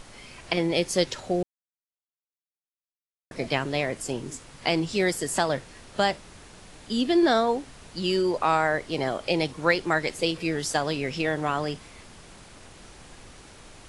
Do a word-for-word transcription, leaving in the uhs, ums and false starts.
and it's a total down there, it seems. And here's the seller. But even though you are, you know, in a great market, say if you're a seller, you're here in Raleigh,